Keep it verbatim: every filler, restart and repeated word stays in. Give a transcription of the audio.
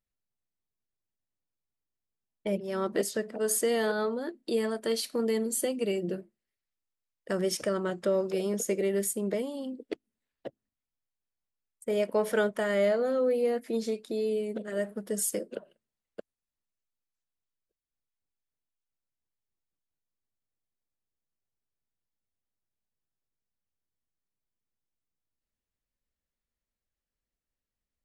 É, e é uma pessoa que você ama e ela tá escondendo um segredo. Talvez que ela matou alguém, um segredo assim bem. Você ia confrontar ela ou ia fingir que nada aconteceu?